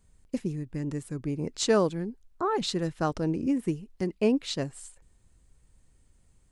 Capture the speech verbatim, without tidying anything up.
If you had been disobedient children, I should have felt uneasy and anxious.